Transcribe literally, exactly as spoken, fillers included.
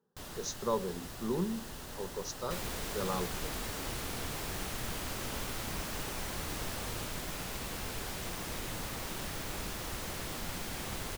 Es troben l'un al costat de l'altre.